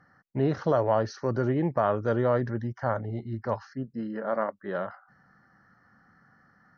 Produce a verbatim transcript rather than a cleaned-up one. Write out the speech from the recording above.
Ni chlywais fod yr un bardd erioed wedi canu i Goffi Du Arabia.